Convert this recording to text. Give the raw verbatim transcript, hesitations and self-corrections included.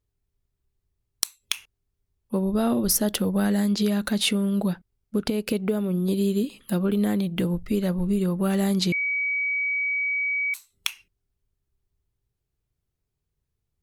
Obubaawo busatu obwa langi ya kacungwa buteekeddwa mu nnyiriri nga bulinaanidde obupiira bubiri obwa langi